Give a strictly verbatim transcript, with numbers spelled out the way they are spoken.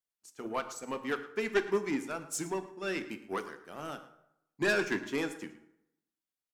to watch some of your favorite movies on Xumo Play before they're gone. Now's your chance to